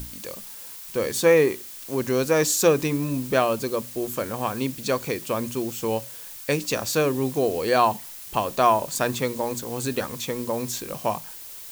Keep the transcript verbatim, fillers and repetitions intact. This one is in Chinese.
的。对，所以我觉得在设定目标的这个部分的话，你比较可以专注说，哎，假设如果我要跑到三千公尺或是两千公尺的话，